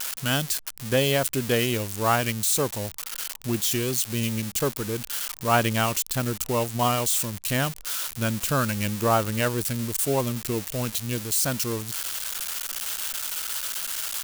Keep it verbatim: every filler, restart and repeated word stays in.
meant day after day of riding circle, which is, being interpreted, riding out ten or twelve miles from camp, then turning and driving everything before them to a point near the center of